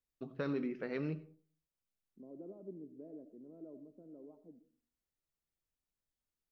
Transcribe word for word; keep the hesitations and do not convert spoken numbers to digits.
مهتم بيه، فاهمني؟ ما هو ده بقى بالنسبه لك، انما لو مثلا لو واحد